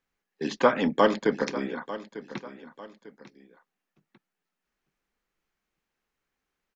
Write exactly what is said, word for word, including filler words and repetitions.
Está en parte perdida.